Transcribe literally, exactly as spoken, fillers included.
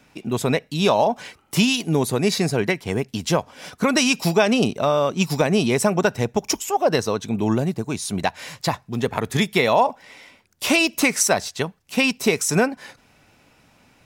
노선에 이어 D 노선이 신설될 계획이죠. 그런데 이 구간이 어, 이 구간이 예상보다 대폭 축소가 돼서 지금 논란이 되고 있습니다. 자, 문제 바로 드릴게요. 케이티엑스 아시죠? 케이티엑스는